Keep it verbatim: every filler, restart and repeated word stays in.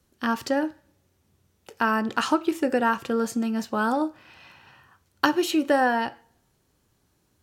after. And I hope you feel good after listening as well. I wish you the